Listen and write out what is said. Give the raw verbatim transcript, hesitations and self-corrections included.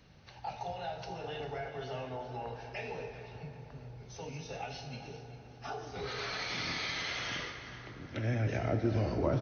I called out two Atlanta rappers. I don't know what's going on. Anyway, so you said I should be good. How was it? Man, yeah, I just want to watch.